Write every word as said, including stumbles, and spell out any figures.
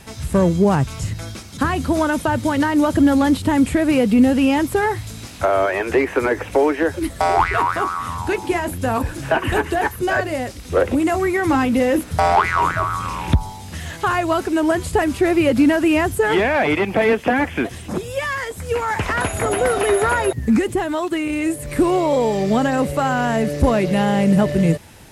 For what? Hi, Cool one oh five point nine. Welcome to Lunchtime Trivia. Do you know the answer? Uh, indecent exposure. Good guess, though. That's not it. Right. We know where your mind is. Hi, welcome to Lunchtime Trivia. Do you know the answer? Yeah, he didn't pay his taxes. Yes, you are absolutely right. Good time oldies. Cool one oh five point nine. Helping you.